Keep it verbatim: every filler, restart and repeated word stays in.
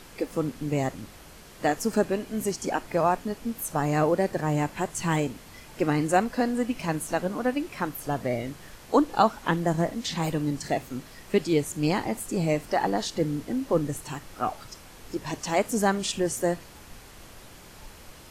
gefunden werden. Dazu verbünden sich die Abgeordneten zweier oder dreier Parteien. Gemeinsam können sie die Kanzlerin oder den Kanzler wählen und auch andere Entscheidungen treffen, für die es mehr als die Hälfte aller Stimmen im Bundestag braucht. Die Parteizusammenschlüsse